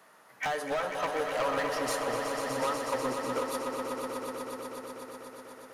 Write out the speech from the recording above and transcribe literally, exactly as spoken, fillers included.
Has one public elementary school and one public middle school.